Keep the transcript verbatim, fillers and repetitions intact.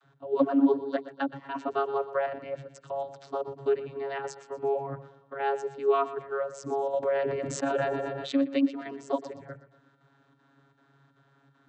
A woman will lick up half a bottle of brandy if it's called plum pudding and ask for more, whereas if you offered her a small brandy and soda, she would think you were insulting her.